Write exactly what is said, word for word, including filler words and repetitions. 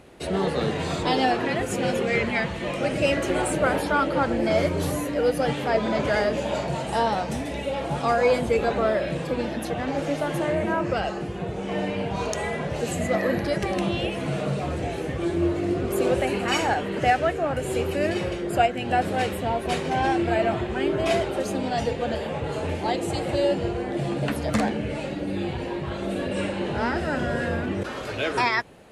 It smells like. I know, it kind of smells weird in here. We came to this restaurant called Nibs. It was like five minute drive. Um, Ari and Jacob are taking Instagram pictures outside right now, but this is what we're doing. Let's see what they have. They have like a lot of seafood, so I think that's why it smells like that, but I don't mind it. For someone that wouldn't like seafood, it's different. Uh-huh.